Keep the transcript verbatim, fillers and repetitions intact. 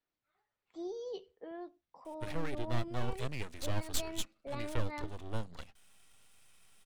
But Harry did not know any of these officers, and he felt a little lonely.